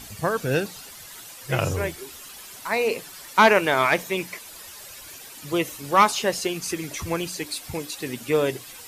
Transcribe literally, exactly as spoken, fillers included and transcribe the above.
On purpose. No. It's like, I, I don't know. I think with Ross Chastain sitting twenty-six points to the good,